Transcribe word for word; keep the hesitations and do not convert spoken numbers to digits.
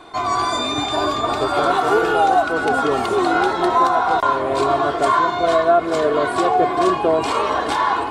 La natación puede darle los siete puntos